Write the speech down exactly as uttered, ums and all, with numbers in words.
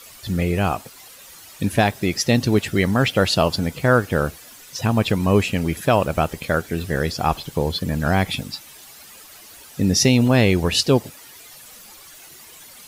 is made up. In fact, the extent to which we immersed ourselves in the character is how much emotion we felt about the character's various obstacles and interactions. In the same way, we're still